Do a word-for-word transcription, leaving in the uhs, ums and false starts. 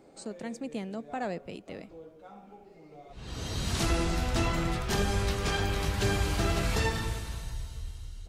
Transmitiendo para B P I T V.